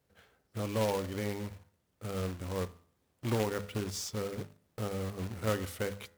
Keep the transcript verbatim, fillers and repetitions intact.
Vi har lagring. Vi har låga priser. Hög effekt.